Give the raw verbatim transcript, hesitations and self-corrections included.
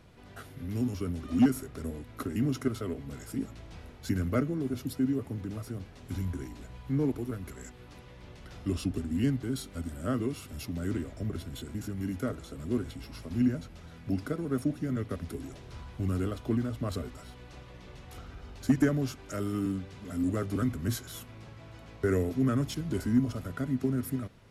No nos enorgullece, pero creímos que se lo merecía. Sin embargo, lo que sucedió a continuación es increíble. No lo podrán creer. Los supervivientes, atenados, en su mayoría hombres en servicio militar, senadores y sus familias, buscaron refugio en el Capitolio, una de las colinas más altas. Sitiamos al, al lugar durante meses, pero una noche decidimos atacar y poner fin a